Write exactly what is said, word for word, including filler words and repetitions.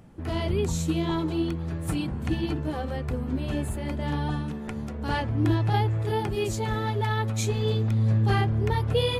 करिष्यामि सिद्धिर्भवतु मे सदा पद्मपत्र विशालाक्षी पद्मके